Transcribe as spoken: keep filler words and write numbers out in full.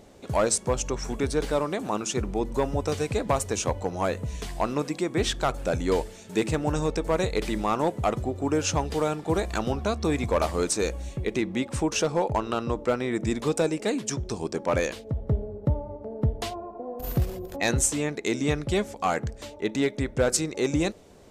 অস্পষ্ট ফুটেজের কারণে মানুষের বোধগম্যতা থেকে বাঁচতে সক্ষম হয়। অন্যদিকে বেশ কাকতালীয়, দেখে মনে হতে পারে এটি মানব আর কুকুরের সংকরায়ন করে এমনটা তৈরি করা হয়েছে। এটি বিগফুট সহ অন্যান্য প্রাণীর দীর্ঘ তালিকায় যুক্ত হতে পারে। অ্যানসিয়েন্ট এলিয়েন কেভ আর্ট, এটি একটি প্রাচীন এলিয়েন